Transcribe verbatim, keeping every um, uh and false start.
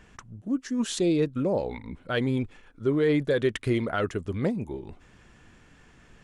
Would you say it long? I mean, the way that it came out of the mangle.